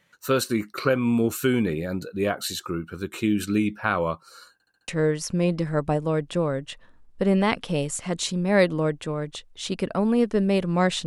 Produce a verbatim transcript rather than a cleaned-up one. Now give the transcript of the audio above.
Firstly, Clem Morfuni and the Axis Group have accused Lee Power made to her by Lord George, but in that case, had she married Lord George, she could only have been made a Martian